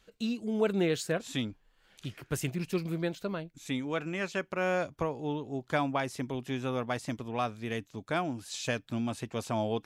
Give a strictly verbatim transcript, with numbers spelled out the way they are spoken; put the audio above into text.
e um arnês, certo? Sim. E que, para sentir os teus movimentos também. Sim, o arnês é para... para o, o cão vai sempre, o utilizador vai sempre do lado direito do cão, exceto numa situação ou outra